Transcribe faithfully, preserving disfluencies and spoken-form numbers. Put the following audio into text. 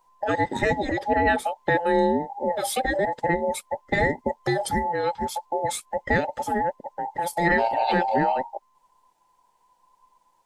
생일이야 때문에 생일이 되고 싶었게 어떤 생일을 했었고 싶었게 아파서